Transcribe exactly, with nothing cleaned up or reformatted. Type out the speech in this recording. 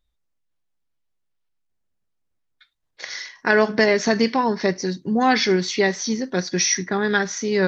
Alors, ben, ça dépend en fait. Moi, je suis assise parce que je suis quand même assez,